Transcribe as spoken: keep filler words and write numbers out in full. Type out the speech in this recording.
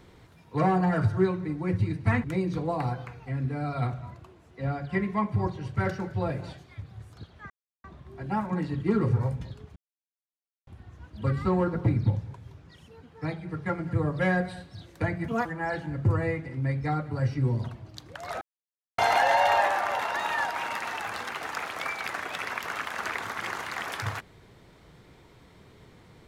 Laura and I are thrilled to be with you. Thank you means a lot, and uh, uh, Kenny Bunkport's a special place. And not only is it beautiful, but so are the people. Thank you for coming to our events. Thank you for organizing the parade, and may God bless you all.